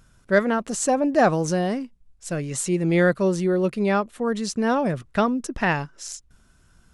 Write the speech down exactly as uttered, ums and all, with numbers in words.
Driven out the seven devils, eh? So you see the miracles you were looking out for just now have come to pass.